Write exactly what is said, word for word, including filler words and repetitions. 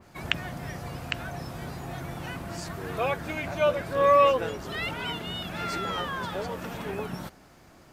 Talk to each other, girls.